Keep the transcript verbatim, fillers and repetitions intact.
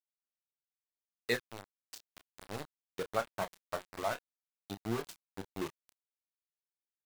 és un de planta rectangular i dues crugies.